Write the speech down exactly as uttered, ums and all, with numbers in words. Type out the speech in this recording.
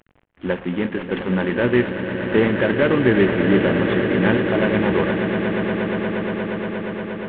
Las siguientes personalidades se encargaron de decidir la noche final a la ganadora.